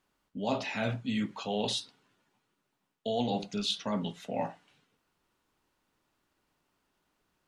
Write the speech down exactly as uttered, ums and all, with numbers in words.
What have you caused all of this trouble for?